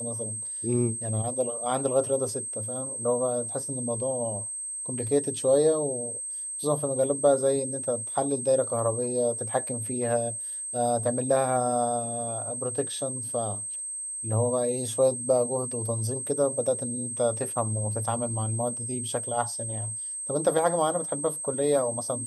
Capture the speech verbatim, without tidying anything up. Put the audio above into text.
مثلا. امم. يعني عندي عندي لغاية رياضة ستة، فاهم؟ اللي هو بقى تحس إن الموضوع complicated شوية، وخصوصا في مجالات بقى زي إن أنت تحلل دايرة كهربية، تتحكم فيها، آه، تعمل لها بروتكشن. ف اللي هو بقى إيه، شوية بقى جهد وتنظيم كده، بدأت إن أنت تفهم وتتعامل مع المواد دي بشكل أحسن يعني. طب أنت في حاجة معينة بتحبها في الكلية، أو مثلا